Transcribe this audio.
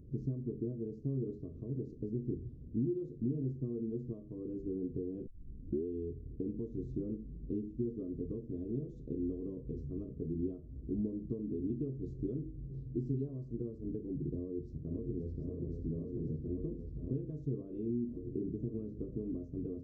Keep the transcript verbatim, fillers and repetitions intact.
que sean propiedad del Estado y de los trabajadores. Es decir, ni, los, ni el Estado ni los trabajadores deben tener eh, en posesión edificios durante doce años. El logro estándar pediría un montón de microgestión y sería bastante, bastante complicado de ir sacando. Tendrías que estar bastante, bastante atento. Pero el caso de Bahrein empieza con una situación bastante, bastante